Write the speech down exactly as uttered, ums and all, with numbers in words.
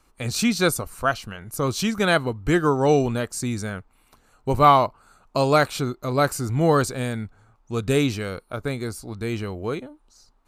And she's just a freshman. So she's going to have a bigger role next season without Alexis, Alexis Morris and LaDasia. I think it's LaDasia Williams.